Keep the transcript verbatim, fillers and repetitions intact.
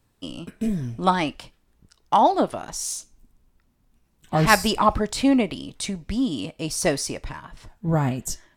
like all of us Our have the opportunity to be a sociopath. Right.